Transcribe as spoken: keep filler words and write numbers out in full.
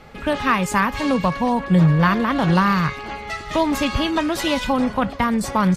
เครือข่ายสาธารณูปโภคหนึ่งล้านล้านดอลลาร์กลุ่มสิทธิมนุษยชนกดดันสปอน